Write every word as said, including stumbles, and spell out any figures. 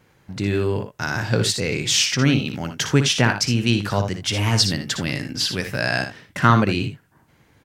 do uh, host a stream on twitch dot t v called the Jasmine Twins with a comedy